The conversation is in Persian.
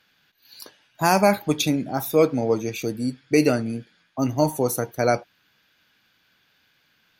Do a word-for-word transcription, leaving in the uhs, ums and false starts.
هر وقت با چنین افراد مواجه شدید بدانید آنها فرصت طلب هستند.